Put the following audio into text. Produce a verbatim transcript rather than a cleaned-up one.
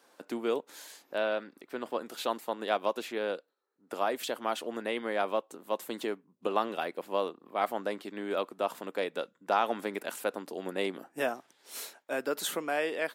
naartoe wil. Um, ik vind het nog wel interessant van, ja, wat is je drive, zeg maar, als ondernemer? Ja, wat, wat vind je belangrijk? Of wat, waarvan denk je nu elke dag van, oké, okay, da- daarom vind ik het echt vet om te ondernemen? Ja, uh, dat is voor mij echt